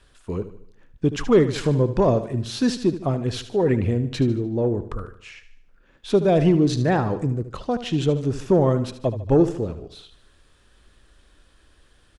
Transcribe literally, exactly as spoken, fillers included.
foot, the twigs from above insisted on escorting him to the lower perch, so that he was now in the clutches of the thorns of both levels.